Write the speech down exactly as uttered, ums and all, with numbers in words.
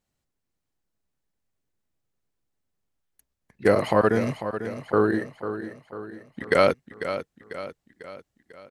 You got Harden, Harden, Curry, Curry, Curry. You got, you got, you got, you got, you got.